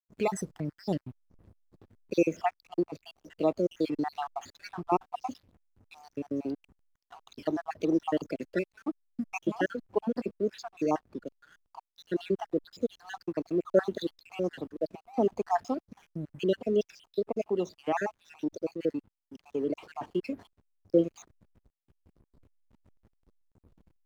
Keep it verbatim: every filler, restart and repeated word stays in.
clasificación. Exactamente, trato de la elaboración de utilizando la técnica del perpetuo, realizado con recursos didácticos, con herramientas de precisión que permiten mejorar la inteligencia de nuestros estudiantes. En este caso, tenía también ese tipo de curiosidad y interés de, de, de la ejercicio.